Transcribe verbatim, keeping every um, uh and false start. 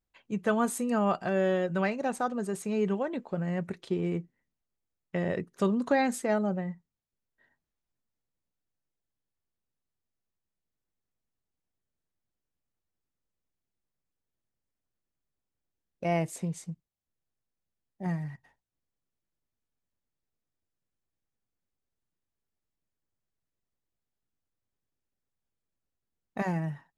Então, assim, ó, eh, não é engraçado, mas assim, é irônico, né? Porque eh, todo mundo conhece ela, né? É, sim, sim. É, é.